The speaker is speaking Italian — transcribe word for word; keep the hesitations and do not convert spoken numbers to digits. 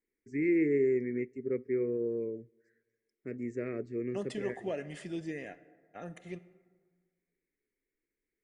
Così mi metti proprio a disagio, non Non ti saprei. preoccupare, mi fido di te, anche che